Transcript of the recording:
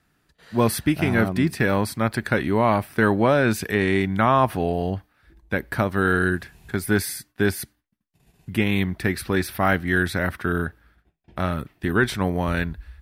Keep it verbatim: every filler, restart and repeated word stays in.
Well, speaking um, of details, not to cut you off, there was a novel that covered, because this this game takes place five years after uh, the original one.